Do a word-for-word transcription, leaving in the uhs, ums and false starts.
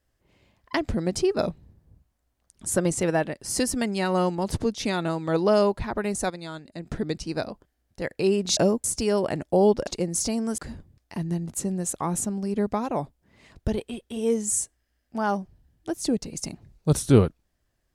and Primitivo. So let me say that: Sauvignon Agnello, Montepulciano, Merlot, Cabernet Sauvignon, and Primitivo. They're aged oak, steel, and old in stainless, and then it's in this awesome liter bottle. But it is, well, let's do a tasting. Let's do it.